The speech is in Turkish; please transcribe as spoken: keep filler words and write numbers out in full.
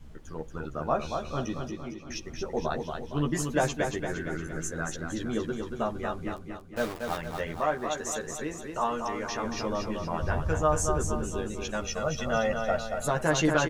Tropları da var. Önce geçmişteki olay. Bunu biz flashback'te görüyoruz mesela. İşte yirmi yıldır yıldırlanmayan bir Valentine Day var ve işte sebebi daha önce yaşanmış olan bir maden kazası ve bunun üzerine işlenmiş olan cinayetler. Zaten şey ben